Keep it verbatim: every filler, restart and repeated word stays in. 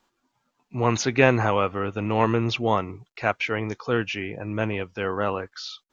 Once again, however, the Normans won, capturing the clergy and many of their relics.